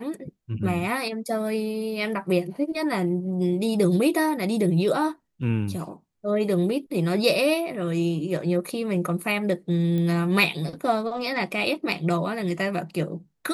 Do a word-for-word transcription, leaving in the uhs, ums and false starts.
Ừ. Mà á, em chơi em đặc biệt thích nhất là đi đường mid á, là đi đường giữa. Ừ. Trời ơi, đường mid thì nó dễ, rồi kiểu nhiều khi mình còn farm được ừ, mạng nữa cơ, có nghĩa là ca ép mạng đồ á là người ta bảo kiểu